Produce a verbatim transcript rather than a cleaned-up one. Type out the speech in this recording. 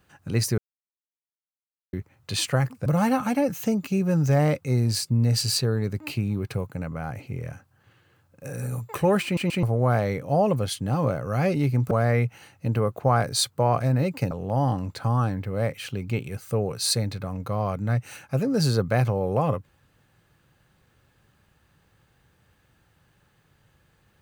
At least they would distract them. But I don't, I don't think even that is necessarily the key we're talking about here. Uh, chlorestring away, all of us know it, right? You can put away into a quiet spot, and it can take a long time to actually get your thoughts centered on God. And I, I think this is a battle a lot of